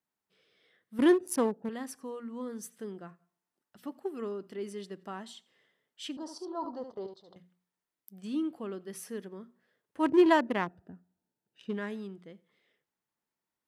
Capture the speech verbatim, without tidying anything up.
Vrând să ocolească, o luă în stânga. Făcu vreo treizeci de pași și găsi loc de trecere. Dincolo de sârmă, porni la dreapta și înainte,